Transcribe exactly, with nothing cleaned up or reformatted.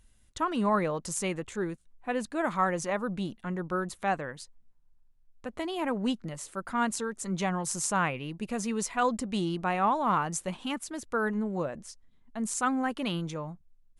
Tommy Oriole, to say the truth, had as good a heart as ever beat under birds' feathers. But then he had a weakness for concerts and general society because he was held to be, by all odds, the handsomest bird in the woods, and sung like an angel.